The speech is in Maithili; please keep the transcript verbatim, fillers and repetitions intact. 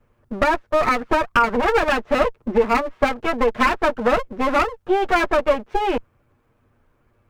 बस ओ अवसर आबे वाला छै जे हम सबके देखा सकबै जे हम की कह सकै छी।